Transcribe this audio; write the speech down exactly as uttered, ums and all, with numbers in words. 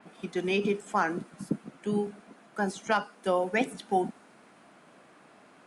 he donated funds to construct the Westport